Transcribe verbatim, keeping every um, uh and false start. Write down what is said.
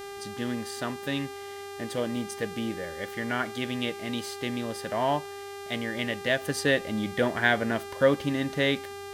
It's doing something, and so it needs to be there. If you're not giving it any stimulus at all, and you're in a deficit and you don't have enough protein intake,